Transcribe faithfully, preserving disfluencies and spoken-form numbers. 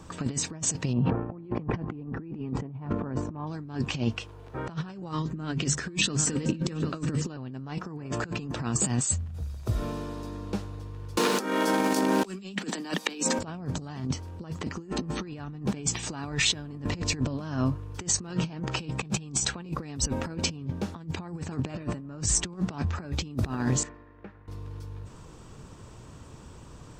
for this recipe, or you can cut the ingredients in half for a smaller mug cake. The high-walled mug is crucial so that you don't overflow in the microwave cooking process. When made with a nut-based flour blend, like the gluten-free almond-based flour shown in the picture below, this mug hemp cake contains twenty grams of protein, on par with or better than most store-bought protein bars.